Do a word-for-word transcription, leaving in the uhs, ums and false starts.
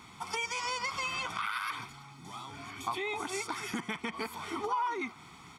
Of course. Why?